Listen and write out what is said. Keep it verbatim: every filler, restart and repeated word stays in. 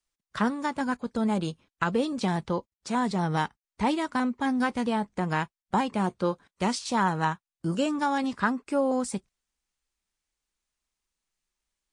艦型が異なり、アベンジャーとチャージャーは平甲板型であったが、バイターとダッシャーは右舷側に艦橋を設置。